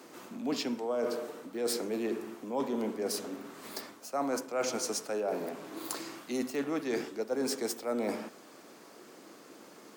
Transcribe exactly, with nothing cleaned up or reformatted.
Мучим бывает бесом или многими бесами. Самое страшное состояние. И те люди Гадаринской страны,